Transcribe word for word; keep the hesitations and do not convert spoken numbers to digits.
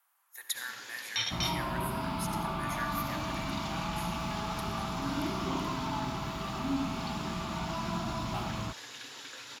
The term measure here refers to the measured theoretical